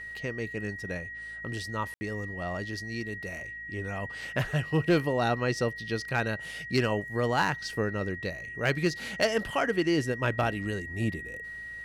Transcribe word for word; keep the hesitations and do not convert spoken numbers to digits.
can't make it in today. I'm just not feeling well. I just need a day, you know, and I would have allowed myself to just kind of, you know, relax for another day, right? Because, and part of it is that my body really needed it.